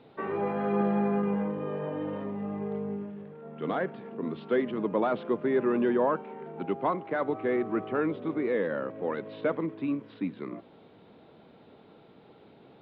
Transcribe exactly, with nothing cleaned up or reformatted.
Tonight, from the stage of the Belasco Theater in New York, the DuPont Cavalcade returns to the air for its seventeenth season.